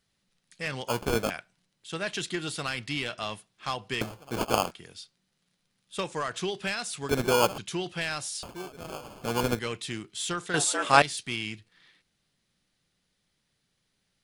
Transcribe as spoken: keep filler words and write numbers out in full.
And we'll open that. So that just gives us an idea of how big the dock is. So for our toolpaths, we're going to go up to toolpaths, and we're going to go to surface high speed.